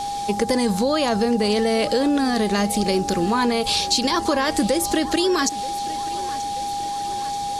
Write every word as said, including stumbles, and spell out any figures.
Câtă nevoie avem de ele în relațiile interumane și neapărat despre prima